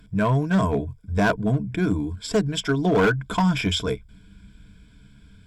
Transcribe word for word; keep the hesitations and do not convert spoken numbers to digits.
"No, no, that won't do," said Mister Lord cautiously.